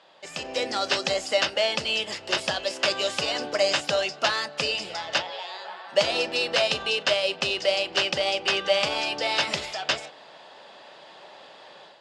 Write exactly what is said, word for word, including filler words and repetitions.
No dudes en venir, tú sabes que yo siempre estoy pa' ti. Baby, baby, baby, baby, baby, baby.